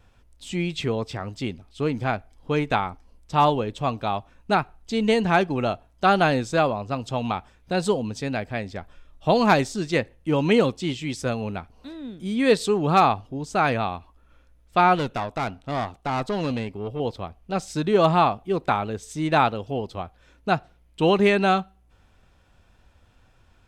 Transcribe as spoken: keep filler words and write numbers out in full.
需求强劲，所以你看辉达、超微创高。那今天台股了，当然也是要往上冲嘛。但是我们先来看一下鸿海事件有没有继续升温啊？嗯，一月十五号，胡塞哈发了导弹啊，打中了美国货船。那十六号又打了希腊的货船。那昨天呢？